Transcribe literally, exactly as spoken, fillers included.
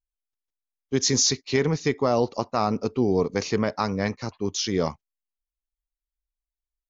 Dwyt ti'n sicr methu gweld o dan y dŵr felly mae angen cadw trio.